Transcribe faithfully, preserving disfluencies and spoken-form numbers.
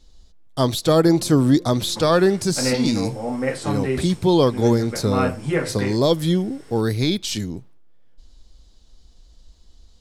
I'm starting to re- I'm starting to see, then, you know, you know, people are going to to love you or hate you